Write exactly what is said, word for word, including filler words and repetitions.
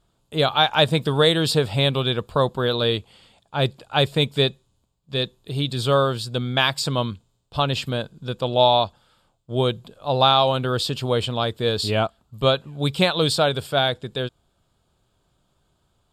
you know, I, I think the Raiders have handled it appropriately. I I think that that he deserves the maximum punishment that the law would allow under a situation like this. Yeah. But we can't lose sight of the fact that there's